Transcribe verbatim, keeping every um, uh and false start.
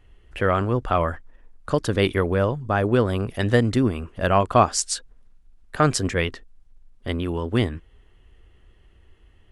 Chapter on Willpower. Cultivate your will by willing and then doing at all costs. Concentrate, and you will win.